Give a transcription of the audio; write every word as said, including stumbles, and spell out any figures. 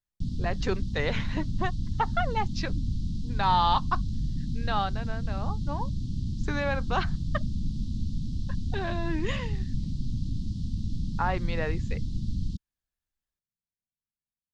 Le achunté. Le achunté. No. No, no, no, no, no. Sí, de verdad. Ay, mira, dice.